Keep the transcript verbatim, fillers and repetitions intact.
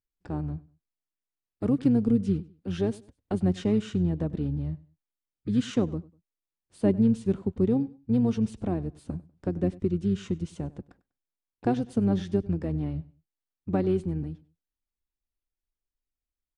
Кана. Руки на груди – жест, означающий неодобрение. Еще бы. С одним сверхупырем не можем справиться, когда впереди еще десяток. Кажется, нас ждет нагоняй. Болезненный.